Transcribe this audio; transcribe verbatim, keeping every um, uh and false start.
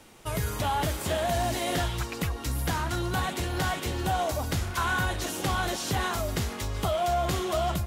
Gotta turn it up, cause I don't like it, like it low. I just wanna shout, oh, oh.